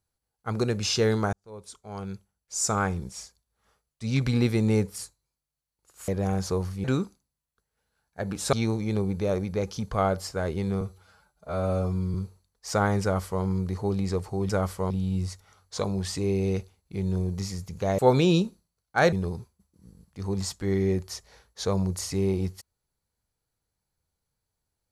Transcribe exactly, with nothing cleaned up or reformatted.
I'm going to be sharing my thoughts on signs. Do you believe in it? Evidence of you do. I be some you you know with their with their key parts that you know um signs are from the holies of holies are from these. Some will say you know this is the guy. For me, I you know the Holy Spirit. Some would say it's